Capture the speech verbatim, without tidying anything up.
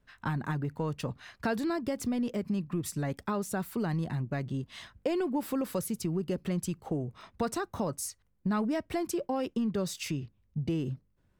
and agriculture. Kaduna gets many ethnic groups like Hausa, Fulani, and Gbagi. Enugu follow for city we get plenty coal. Port Harcourt now where plenty oil industry dey.